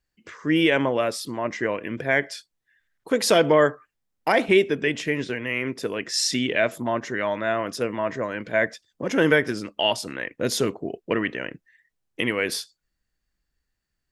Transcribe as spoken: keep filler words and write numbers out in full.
pre-M L S Montreal Impact. Quick sidebar. I hate that they changed their name to like C F Montreal now instead of Montreal Impact. Montreal Impact is an awesome name. That's so cool. What are we doing? Anyways,